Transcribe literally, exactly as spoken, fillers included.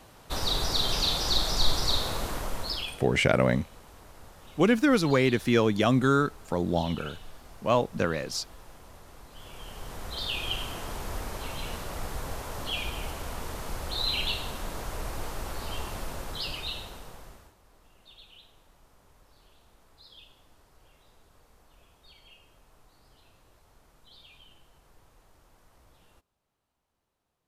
Foreshadowing. What if there was a way to feel younger for longer? Well, there is.